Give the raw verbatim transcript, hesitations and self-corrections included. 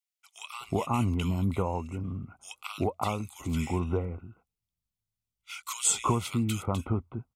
och angenäm dagen och allting går väl. Così fan tutte.